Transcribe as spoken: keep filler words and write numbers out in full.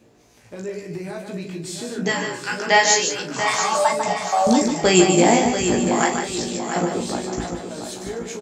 Да, когда жизнь не появляется,